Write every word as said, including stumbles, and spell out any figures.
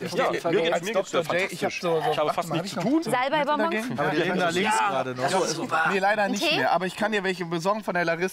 Ja, mir geht's, mir geht's Doktor J, ich habe so, so, ich habe fast nichts zu tun. Salbeibonbons? Aber die hängen da links gerade noch. Nee, leider nicht mehr. Aber ich kann dir welche besorgen von der Larissa.